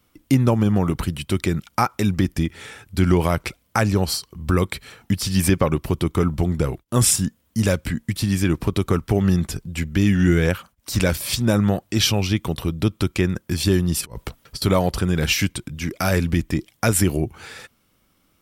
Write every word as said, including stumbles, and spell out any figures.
énormément le prix du token A L B T de l'oracle Alliance Block utilisé par le protocole BongDAO. Ainsi, il a pu utiliser le protocole pour mint du B U E R qu'il a finalement échangé contre d'autres tokens via Uniswap. Cela a entraîné la chute du A L B T à zéro